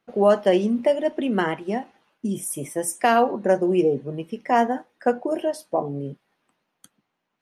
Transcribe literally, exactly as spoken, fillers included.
quota íntegra primària i, si s'escau, reduïda i bonificada, que correspongui.